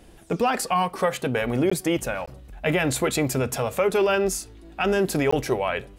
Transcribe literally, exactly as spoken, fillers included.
The blacks are crushed a bit and we lose detail. Again, switching to the telephoto lens, and then to the ultra-wide.